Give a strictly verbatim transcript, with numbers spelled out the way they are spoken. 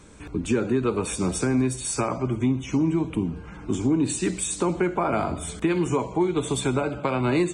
O dia D da vacinação é neste sábado, vinte e um de outubro. Os municípios estão preparados. Temos o apoio da Sociedade Paranaense